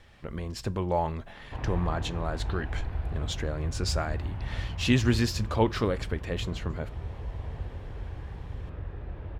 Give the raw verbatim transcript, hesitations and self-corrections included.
what it means to belong to a marginalised group in Australian society. She has resisted cultural expectations from her